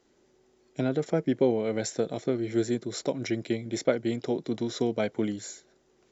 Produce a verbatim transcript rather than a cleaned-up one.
another five people were arrested after refusing to stop drinking despite being told to do so by Police